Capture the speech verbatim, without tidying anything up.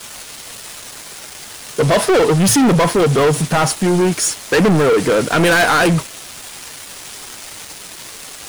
The Buffalo, have you seen the Buffalo Bills the past few weeks? They've been really good. I mean, I, I